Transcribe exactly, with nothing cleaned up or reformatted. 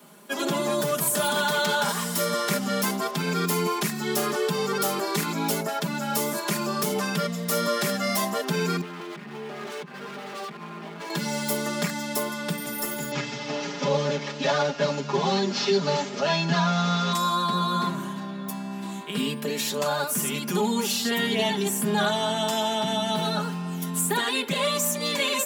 Пятом кончилась война, и пришла цветущая весна. Стали песни